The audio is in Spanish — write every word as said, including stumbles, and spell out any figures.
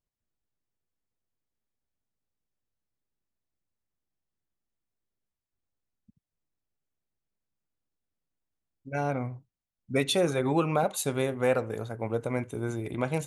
Claro. De hecho, desde Google Maps se ve verde, o sea, completamente. Desde imagen